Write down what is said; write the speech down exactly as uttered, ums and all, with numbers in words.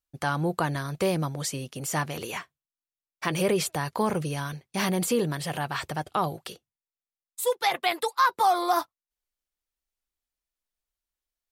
antaa mukanaan teemamusiikin säveliä. Hän heristää korviaan ja hänen silmänsä rävähtävät auki. Superpentu Apollo!